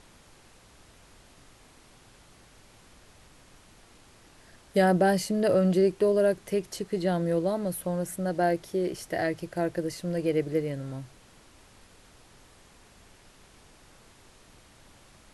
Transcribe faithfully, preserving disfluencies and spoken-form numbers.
Ya ben şimdi öncelikli olarak tek çıkacağım yola ama sonrasında belki işte erkek arkadaşım da gelebilir yanıma.